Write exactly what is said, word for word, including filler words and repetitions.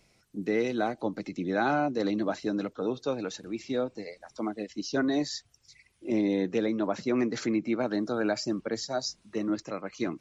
de la competitividad, de la innovación de los productos, de los servicios, de las tomas de decisiones, eh, de la innovación, en definitiva, dentro de las empresas de nuestra región.